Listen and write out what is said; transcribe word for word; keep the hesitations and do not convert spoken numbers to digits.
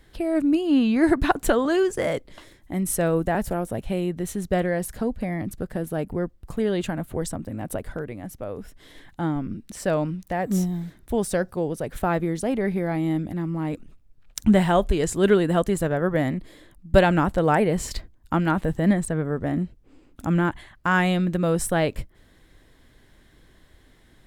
care of me. You're about to lose it. And so that's what I was like, hey, this is better as co-parents, because like we're clearly trying to force something that's like hurting us both. Um, so that's yeah. full circle. Was like five years later, here I am, and I'm like the healthiest, literally the healthiest I've ever been, but I'm not the lightest. I'm not the thinnest I've ever been. I'm not, I am the most like